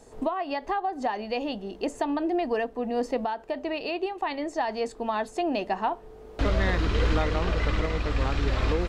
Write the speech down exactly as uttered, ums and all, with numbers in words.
वह यथावत जारी रहेगी। इस संबंध में गोरखपुर न्यूज से बात करते हुए एडीएम फाइनेंस राजेश कुमार सिंह ने कहा, लॉकडाउन को सत्रह में तक बढ़ा दिया।